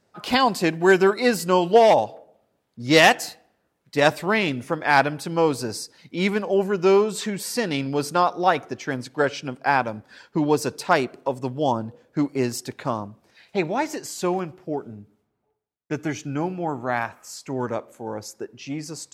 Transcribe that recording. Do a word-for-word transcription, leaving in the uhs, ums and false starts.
counted where there is no law. Yet death reigned from Adam to Moses, even over those whose sinning was not like the transgression of Adam, who was a type of the one who is to come. Hey, why is it so important that there's no more wrath stored up for us, that Jesus